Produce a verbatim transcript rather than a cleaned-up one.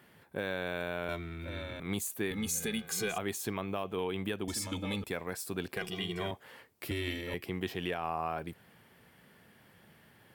ehm, eh, Mister, Mister X avesse mandato, inviato questi documenti al resto del Carlino, che, che invece li ha